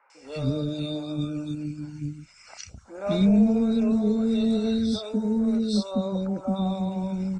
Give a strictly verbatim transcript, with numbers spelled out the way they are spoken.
Namo Yesu Salam